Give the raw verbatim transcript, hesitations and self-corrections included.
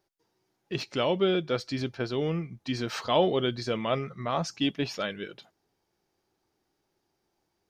Ich glaube, dass diese Person, diese Frau oder dieser Mann maßgeblich sein wird.